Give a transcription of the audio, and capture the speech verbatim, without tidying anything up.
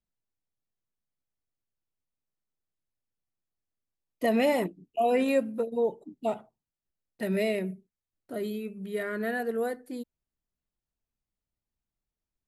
تمام. طيب هو- آه، تمام. طيب يعني انا دلوقتي